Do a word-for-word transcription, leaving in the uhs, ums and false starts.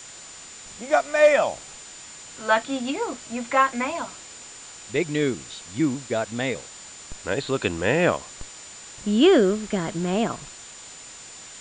You got mail. Lucky you. You've got mail. Big news. You've got mail. Nice looking mail. You've got mail.